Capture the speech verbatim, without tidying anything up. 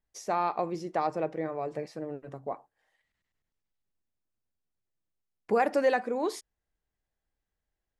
sa, ho visitato la prima volta che sono venuta qua. Puerto de la Cruz?